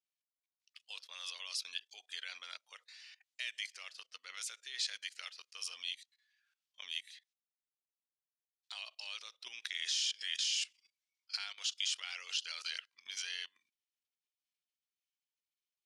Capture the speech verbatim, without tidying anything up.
ott van az, ahol azt mondja, hogy oké, okay, rendben, akkor eddig tartott a bevezetés, eddig tartott az, amíg, amíg altattunk, és, és álmos kisváros, de azért, azért